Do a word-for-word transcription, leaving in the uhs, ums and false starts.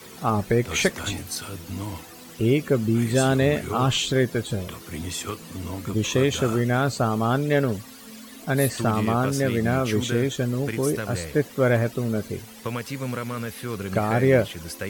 આપેક્ષિક છે, એકબીજાને આશ્રિત છે. વિશેષ વિના સામાન્યનું અને સામાન્ય વિના વિશેષનું કોઈ અસ્તિત્વ રહેતું નથી. કાર્ય